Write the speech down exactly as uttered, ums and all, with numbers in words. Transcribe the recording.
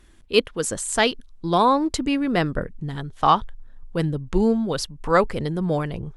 It was a sight long to be remembered, Nan thought, when the boom was broken in the morning.